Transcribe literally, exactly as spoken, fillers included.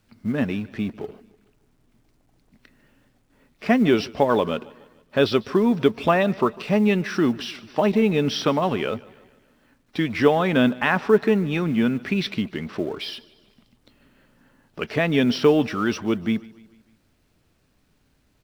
many people. Kenya's parliament has approved a plan for Kenyan troops fighting in Somalia to join an African Union peacekeeping force. The Kenyan soldiers would be